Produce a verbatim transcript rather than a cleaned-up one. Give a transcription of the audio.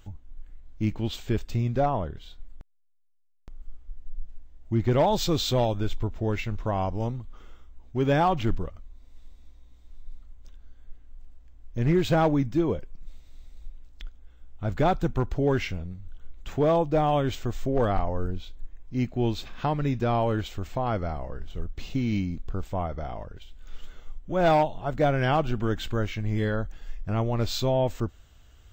equals fifteen dollars. We could also solve this proportion problem with algebra. And here's how we do it. I've got the proportion twelve dollars for four hours equals how many dollars for five hours, or P per five hours. Well, I've got an algebra expression here, and I want to solve for